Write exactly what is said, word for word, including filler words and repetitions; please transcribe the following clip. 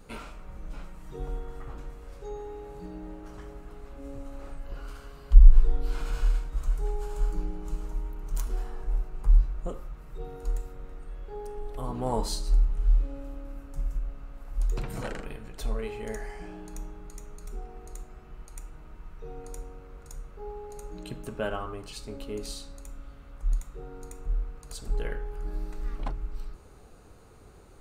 Almost. Fill out my inventory here. Keep the bed on me just in case. Some dirt.